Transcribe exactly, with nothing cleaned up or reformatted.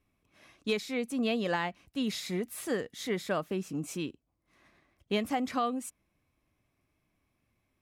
也是今年以来第十次试射飞行器。连参称